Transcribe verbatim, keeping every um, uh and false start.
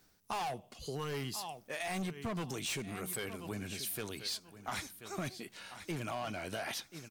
Oh, please. Oh, and you probably shouldn't and refer to the women as fillies. I, I, even I know that.